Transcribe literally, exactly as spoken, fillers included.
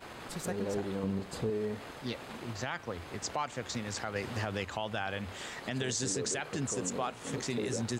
Two seconds. Loading on the two. Yeah, exactly. It's spot fixing is how they how they call that, and and there's this acceptance that spot fixing isn't